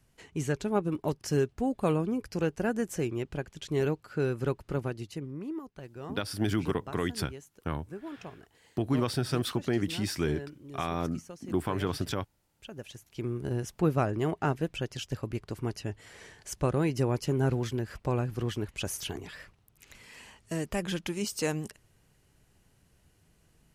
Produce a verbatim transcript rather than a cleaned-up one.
I zaczęłabym od półkolonii, które tradycyjnie praktycznie rok v rok prowadzicie, mimo tego, dá se změřit krojce. Pokud vlastně jsem schopný vyčíslit a doufám, že vlastně třeba przede wszystkim z pływalnią, a wy przecież tych obiektów macie sporo i działacie na różnych polach, w różnych przestrzeniach. Tak, rzeczywiście.